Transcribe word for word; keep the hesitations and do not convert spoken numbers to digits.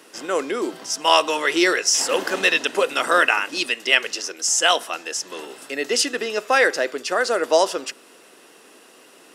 He's no noob. Smog over here is so committed to putting the hurt on, he even damages himself on this move. In addition to being a fire type, when Charizard evolves from